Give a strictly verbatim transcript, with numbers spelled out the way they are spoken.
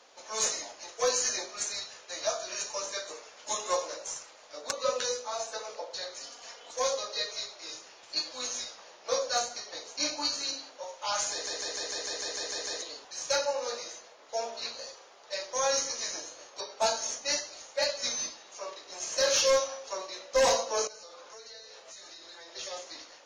inclusive. In policies inclusive, then you have to use the concept of good governance. Now, good governance has seven objectives. First objective is equity. Note that statement. Equity of access. The second one is complete, empowering citizens to participate effectively from the inception, from the thought process of the project to the implementation stage.